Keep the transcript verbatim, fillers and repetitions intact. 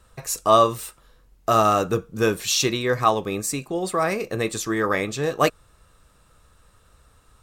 of uh, the the shittier Halloween sequels, right? And they just rearrange it. Like,